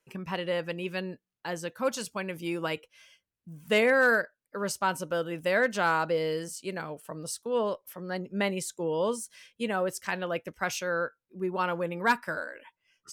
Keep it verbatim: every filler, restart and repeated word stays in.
competitive. And even as a coach's point of view, like their responsibility, their job is, you know, from the school, from many schools, you know, it's kind of like the pressure, we want a winning record.